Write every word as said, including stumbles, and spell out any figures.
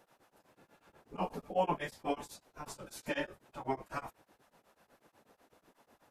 Note that all of these flows has to be scaled to one half.